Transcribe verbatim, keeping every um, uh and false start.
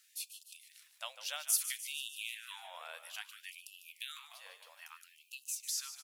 Donc, gens en difficulté, bon, euh, des gens qui ont des réunions, qui ont des rentrées, c'est ça.